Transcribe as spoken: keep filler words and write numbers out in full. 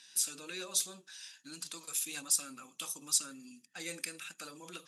الصيدلية أصلا إن أنت تقف فيها مثلا أو تاخد مثلا أيا كان حتى لو مبلغ